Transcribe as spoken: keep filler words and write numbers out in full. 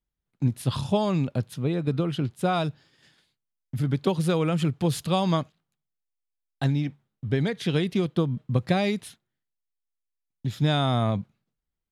הניצחון הצבאי הגדול של צה"ל, ובתוך זה העולם של פוסט-טראומה, אני באמת שראיתי אותו בקיץ, לפני